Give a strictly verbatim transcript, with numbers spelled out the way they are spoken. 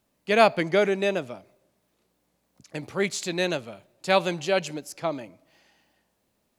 Get up and go to Nineveh and preach to Nineveh. Tell them judgment's coming.